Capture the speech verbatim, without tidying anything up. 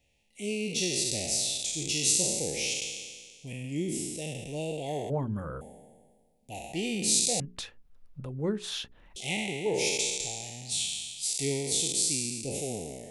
Age is best, which is the first, when youth and blood are warmer. But being spent, the worse and worst times still succeed the former.